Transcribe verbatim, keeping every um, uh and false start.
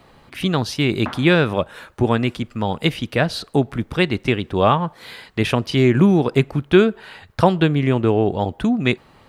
financiers et qui œuvrent pour un équipement efficace au plus près des territoires. Des chantiers lourds et coûteux, trente-deux millions d'euros en tout, mais